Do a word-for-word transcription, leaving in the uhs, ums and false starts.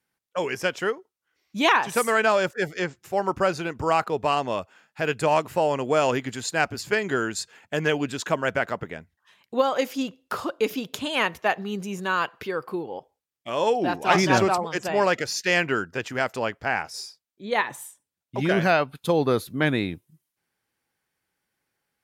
Oh, is that true? Yes. So tell me right now, if, if if former President Barack Obama had a dog fall in a well, he could just snap his fingers and then it would just come right back up again. Well, if he co- if he can't, that means he's not pure cool. Oh, that's all, I see. That's so it's, it's more like a standard that you have to like pass. Yes. Okay. You have told us many